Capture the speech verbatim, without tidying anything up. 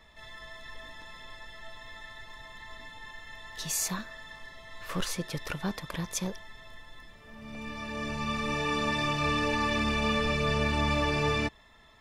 Chissà, forse ti ho trovato grazie a...